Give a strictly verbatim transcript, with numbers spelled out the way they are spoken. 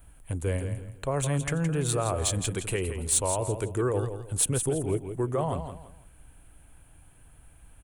And then Tarzan turned his eyes into the cave and saw that the girl and Smith Oldwick were gone.